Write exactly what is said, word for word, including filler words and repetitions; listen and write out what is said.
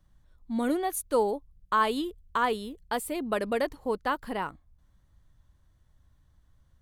म्हणूनच तो आई, आई, असे बडबडत होता खरा.